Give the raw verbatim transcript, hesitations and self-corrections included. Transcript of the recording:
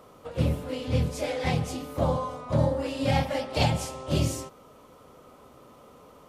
If we live till eighty-four, all we ever get is